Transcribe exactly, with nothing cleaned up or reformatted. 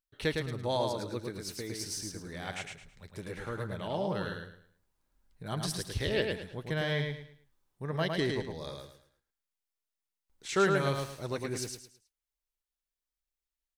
kicked him in the balls, I looked at his face to see the reaction. Like, did it hurt him at all? Or, you know, I'm just a kid. What can I, what am I capable of? Sure enough, I look at his